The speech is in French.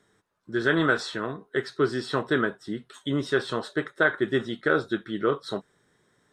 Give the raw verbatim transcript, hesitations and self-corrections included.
Des animations, expositions thématiques, initiations, spectacles et dédicaces de pilotes sont